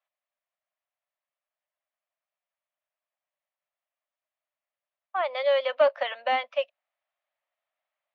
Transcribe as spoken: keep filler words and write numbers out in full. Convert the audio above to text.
Aynen öyle bakarım ben tek